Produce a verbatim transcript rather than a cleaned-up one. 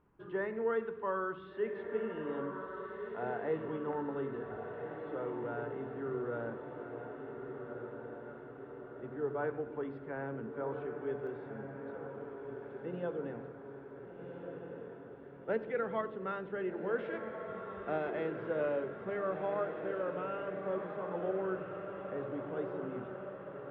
January the first, six p m Uh, as we normally do. So uh, if you're uh, if you're available, please come and fellowship with us. And so, any other announcements? Let's get our hearts and minds ready to worship. Uh, as uh, clear our heart, clear our mind, focus on the Lord as we play some music.